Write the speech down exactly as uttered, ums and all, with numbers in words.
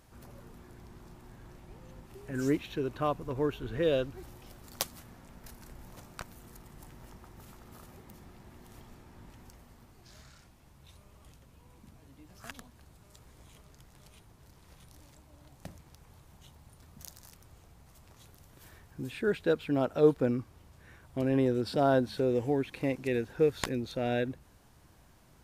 and reach to the top of the horse's head. And the sure steps are not open on any of the sides, so the horse can't get his hoofs inside.